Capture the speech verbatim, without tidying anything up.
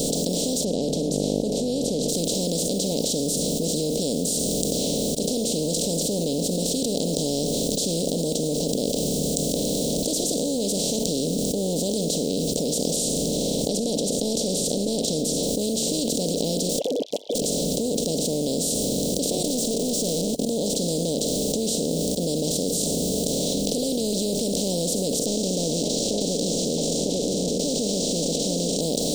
household items were created through China's interactions with Europeans. The country was transforming from a feudal empire to a modern republic. This wasn't always a happy or voluntary process, as much as artists and merchants were intrigued by the ideas brought by the foreigners. The foreigners were also, more often than not, brutal in their methods. Colonial European powers were expanding their reach.